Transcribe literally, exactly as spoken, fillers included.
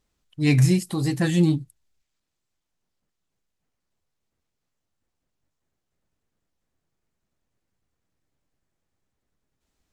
qui existe aux États-Unis.